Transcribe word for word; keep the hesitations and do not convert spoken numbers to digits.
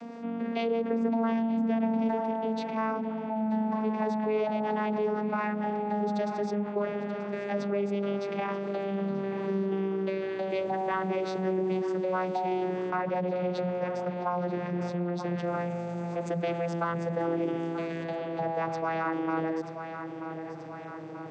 Eight acres of land is dedicated to each cow, because creating an ideal environment is just as important as raising each calf. Being the foundation of the beef supply chain, our dedication affects the quality consumers enjoy. It's a big responsibility, but that's why our products